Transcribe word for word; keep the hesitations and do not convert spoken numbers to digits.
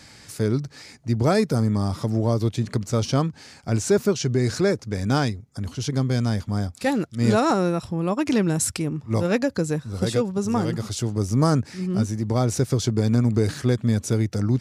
פלד, דיברה איתם עם החבורה הזאת שהתקבצה שם, על ספר שבהחלט, בעיניי, אני חושב שגם בעינייך, מאיה. כן, מי... לא, אנחנו לא רגילים להסכים. לא. זה רגע כזה, זה חשוב רגע, בזמן. זה רגע חשוב בזמן. Mm-hmm. אז היא דיברה על ספר שבעינינו בהחלט מייצר התעלות